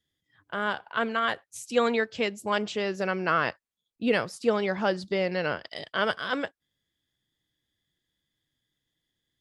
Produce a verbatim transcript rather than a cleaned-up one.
Uh, I'm not stealing your kids' lunches, and I'm not, you know, stealing your husband. And uh, I'm, I'm,